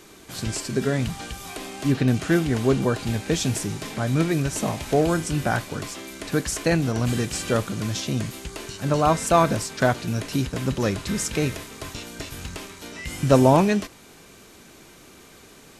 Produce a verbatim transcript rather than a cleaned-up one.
to the grain. You can improve your woodworking efficiency by moving the saw forwards and backwards to extend the limited stroke of the machine and allow sawdust trapped in the teeth of the blade to escape. The long and